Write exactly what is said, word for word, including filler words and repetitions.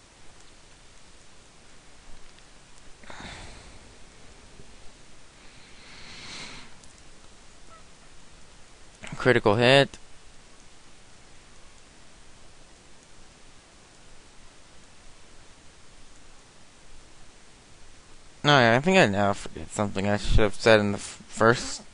Critical hit. No, yeah, I think I now forget something I should have said in the f first